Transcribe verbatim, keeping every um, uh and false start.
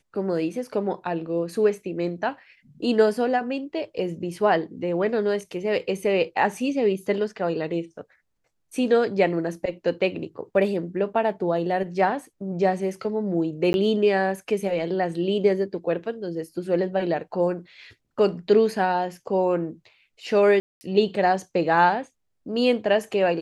como dices, como algo, su vestimenta, y no solamente es visual, de bueno, no es que se ve, se ve, así se visten los que bailan esto, sino ya en un aspecto técnico. Por ejemplo, para tú bailar jazz, jazz es como muy de líneas, que se vean las líneas de tu cuerpo, entonces tú sueles bailar con, con truzas, con shorts, licras pegadas, mientras que bailar